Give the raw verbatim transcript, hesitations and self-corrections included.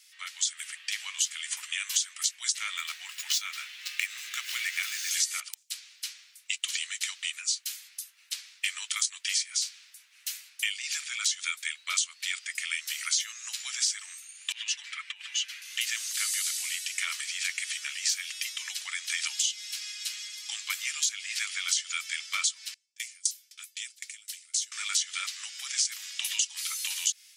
pagos en efectivo a los californianos en respuesta a la labor forzada, que nunca fue legal en el estado. Y tú dime qué opinas. En otras noticias, el líder de la ciudad de El Paso advierte que la inmigración no puede ser un todos contra todos, pide un cambio de política a medida que finaliza el título cuarenta y dos. Compañeros, el líder de la ciudad de El Paso, Texas, advierte que la migración a la ciudad no puede ser un todos contra todos,